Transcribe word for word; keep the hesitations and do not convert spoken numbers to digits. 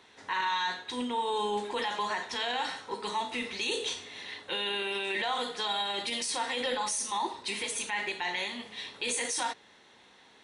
à tous nos collaborateurs, au grand public, euh, lors d'une soirée de lancement du Festival des Baleines. Et cette soirée